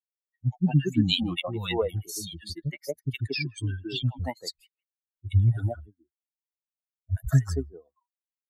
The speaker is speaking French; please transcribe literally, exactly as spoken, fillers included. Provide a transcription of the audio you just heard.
On devinait dans les poèmes et récits de ces textes quelque chose de gigantesque et de merveilleux. Un trésor